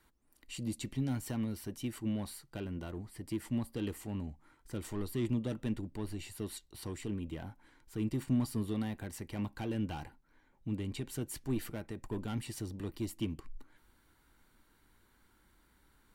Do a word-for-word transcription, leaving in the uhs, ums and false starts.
Și disciplina înseamnă să ții frumos calendarul, să ții frumos telefonul, să-l folosești nu doar pentru poze și social media, să intri frumos în zona aia care se cheamă calendar, unde începi să-ți pui, frate, program și să-ți blochezi timp.